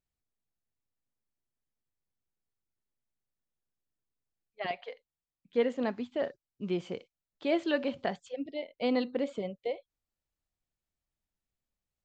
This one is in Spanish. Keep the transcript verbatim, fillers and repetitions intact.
Ya, que- ¿quieres una pista? Dice, ¿qué es lo que está siempre en el presente?